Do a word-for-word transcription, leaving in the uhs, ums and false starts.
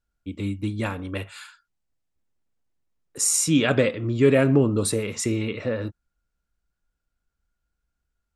dei- degli anime. Sì, vabbè, migliore al mondo se, se, eh,